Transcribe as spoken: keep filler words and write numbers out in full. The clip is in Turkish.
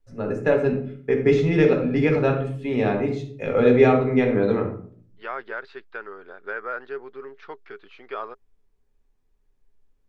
aslında. İstersen beşinci lige, lige kadar düşsün yani. Hiç e, öyle bir yardım gelmiyor değil mi? Ya gerçekten öyle ve bence bu durum çok kötü çünkü adam